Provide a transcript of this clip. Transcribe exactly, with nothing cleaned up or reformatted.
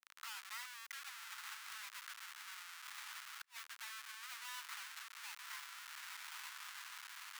ก่อนหน้านี้ก็ยังเห็นเขาเคลียร์กันปกติดีใครจะไปรู้ว่าเขาคิดแบบไหน